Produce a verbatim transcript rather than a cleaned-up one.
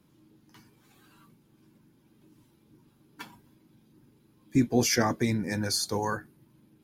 People shopping in a store.